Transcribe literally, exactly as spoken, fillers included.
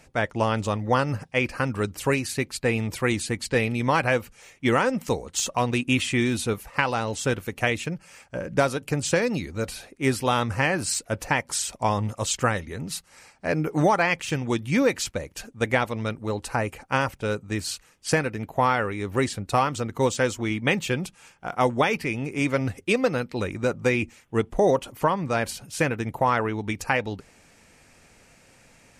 Back lines on one eight hundred three one six three one six. You might have your own thoughts on the issues of halal certification. Uh, does it concern you that Islam has a tax on Australians? And what action would you expect the government will take after this Senate inquiry of recent times? And, of course, as we mentioned, uh, awaiting even imminently that the report from that Senate inquiry will be tabled